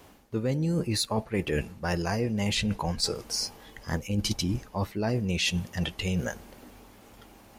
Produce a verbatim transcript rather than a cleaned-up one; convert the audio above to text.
The venue is operated by Live Nation Concerts, an entity of Live Nation Entertainment.